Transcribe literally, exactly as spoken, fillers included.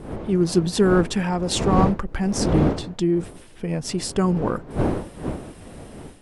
He was observed to have a strong propensity to do fancy stonework.